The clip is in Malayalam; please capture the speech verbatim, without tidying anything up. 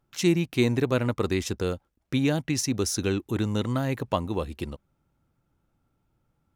പുതുച്ചേരി കേന്ദ്രഭരണ പ്രദേശത്ത് പിആർടിസി ബസുകൾ ഒരു നിർണായക പങ്ക് വഹിക്കുന്നു.